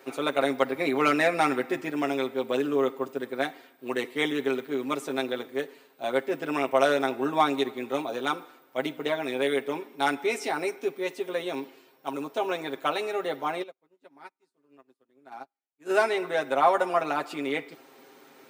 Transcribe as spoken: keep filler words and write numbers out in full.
சொல்ல கடமைப்பட்டிருக்கேன். இவ்வளோ நேரம் நான் வெற்றி தீர்மானங்களுக்கு பதில் கொடுத்திருக்கிறேன். உங்களுடைய கேள்விகளுக்கு, விமர்சனங்களுக்கு வெற்றி தீர்மானம் பல நாங்கள் உள்வாங்கியிருக்கின்றோம். அதெல்லாம் படிப்படியாக நிறைவேற்றும். நான் பேசிய அனைத்து பேச்சுகளையும் நம்முடைய முத்தமிழர் கலைஞருடைய பாணியில் கொஞ்சம் மாற்றி சொல்லணும் அப்படின்னு சொன்னீங்கன்னா, இதுதான் எங்களுடைய திராவிட மாடல் ஆட்சியின் ஏற்றி